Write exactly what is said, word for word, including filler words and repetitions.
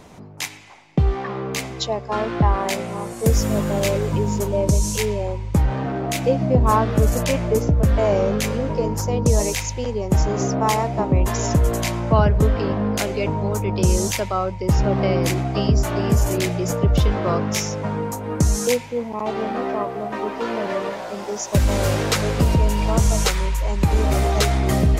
Checkout time of this hotel is eleven A M If you have visited this hotel, you can send your experiences via comments. For booking or get more details about this hotel, please please read description box. If you have any problem booking a room in this hotel, then you can drop a comment and we will help you.